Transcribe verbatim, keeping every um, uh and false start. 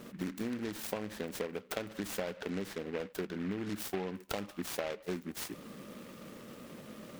the English functions of the Countryside Commission went to the newly formed Countryside Agency.